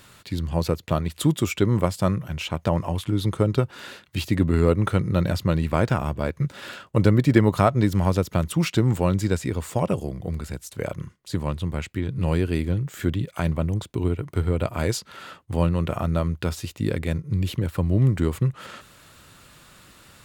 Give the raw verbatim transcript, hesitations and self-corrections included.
diesem Haushaltsplan nicht zuzustimmen, was dann einen Shutdown auslösen könnte. Wichtige Behörden könnten dann erstmal nicht weiterarbeiten. Und damit die Demokraten diesem Haushaltsplan zustimmen, wollen sie, dass ihre Forderungen umgesetzt werden. Sie wollen zum Beispiel neue Regeln für die Einwanderungsbehörde I C E, wollen unter anderem, dass sich die Agenten nicht mehr vermummen dürfen.